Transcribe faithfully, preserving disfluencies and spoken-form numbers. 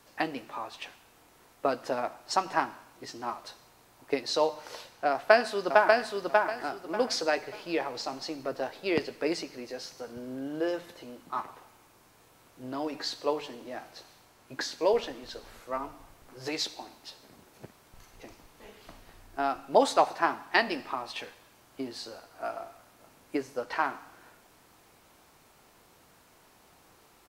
ending posture, but uh, sometimes it's not. Okay, so uh, fan through the back, fan through the back uh, looks like here have something, but uh, here is basically just the lifting up. No explosion yet. Explosion is from this point. Okay. Uh, most of the time, ending posture is uh, uh, is the time